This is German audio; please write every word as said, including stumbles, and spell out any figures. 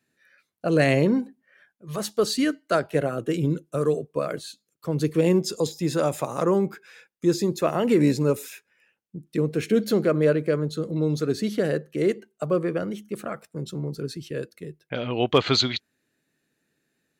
Allein, was passiert da gerade in Europa als Konsequenz aus dieser Erfahrung? Wir sind zwar angewiesen auf die Unterstützung Amerika, wenn es um unsere Sicherheit geht, aber wir werden nicht gefragt, wenn es um unsere Sicherheit geht. Ja, Europa versucht